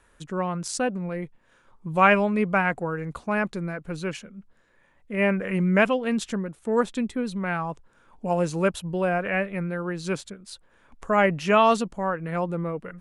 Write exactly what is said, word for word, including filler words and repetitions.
drawn suddenly, violently backward and clamped in that position, and a metal instrument forced into his mouth while his lips bled in their resistance, pried jaws apart and held them open.